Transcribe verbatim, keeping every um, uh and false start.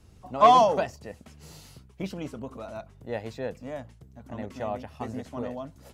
Not oh. even questions. He should release a book about that. Yeah, he should. Yeah. And he'll charge a hundred quid.